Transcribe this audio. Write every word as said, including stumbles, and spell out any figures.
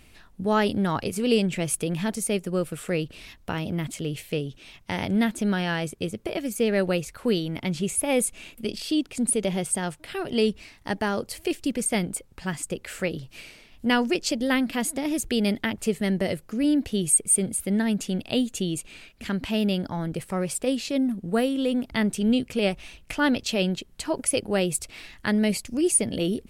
Why not? It's really interesting. How to Save the World for Free by Natalie Fee. Uh, Nat, in my eyes, is a bit of a zero-waste queen, and she says that she'd consider herself currently about fifty percent plastic-free. Now, Richard Lancaster has been an active member of Greenpeace since the nineteen eighties, campaigning on deforestation, whaling, anti-nuclear, climate change, toxic waste, and most recently